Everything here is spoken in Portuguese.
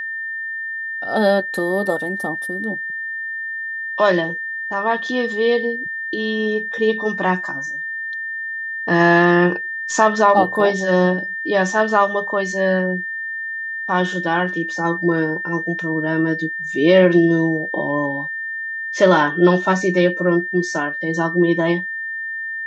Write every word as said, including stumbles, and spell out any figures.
Ah, tudo, ora então, tudo. Olha, estava aqui a ver e queria comprar casa. Ah, sabes alguma Ok. coisa, yeah, sabes alguma coisa para ajudar? Tipo, se há alguma, algum programa do governo ou sei lá, não faço ideia por onde começar. Tens alguma ideia?